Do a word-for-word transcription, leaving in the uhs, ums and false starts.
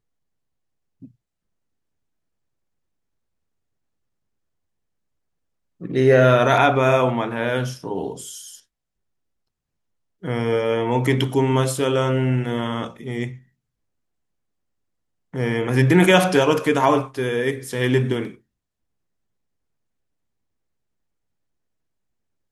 اللي هي رقبة وملهاش رؤوس. آه، ممكن تكون مثلا آه، ايه آه، ما تديني كده اختيارات كده، حاولت ايه تسهل لي الدنيا.